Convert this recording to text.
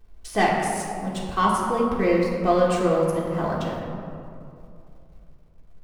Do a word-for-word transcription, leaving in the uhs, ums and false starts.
Sex, which possibly proves Boulatruelle's intelligent.